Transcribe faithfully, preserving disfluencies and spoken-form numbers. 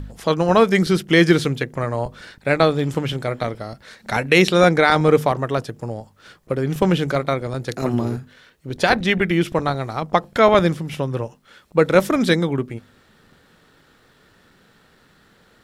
First one of the things is plagiarism check பண்ணணும். ரெண்டாவது information கரெக்டாக இருக்கா. கடைசியில் தான் கிராமர் ஃபார்மேட்லாம் செக் பண்ணுவோம். பட் இன்ஃபர்மேஷன் கரெக்டாக இருக்கா தான் செக் பண்ணுவோம். இப்போ சாட் ஜிபிடி யூஸ் பண்ணாங்கன்னா பக்காவாக அது இன்ஃபர்மேஷன் வந்துடும். பட் ரெஃபரன்ஸ் எங்கே கொடுப்பீங்க?